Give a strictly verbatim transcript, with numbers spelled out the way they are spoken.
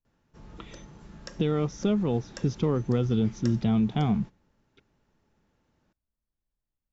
There are several historic residences downtown.